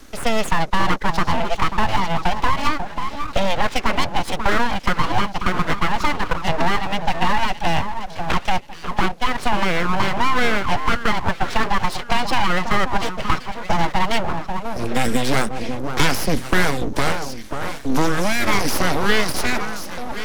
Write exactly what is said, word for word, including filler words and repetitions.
si soltó las cosas reivindicatorias de los territorios y lógicamente situado esa realidad que estamos atravesando, porque indudablemente que hoy hay que, hay que plantearse una, una nueva etapa de construcción de resistencia y de avanzada política desde el peronismo. Desde ya hace falta volver a esas masas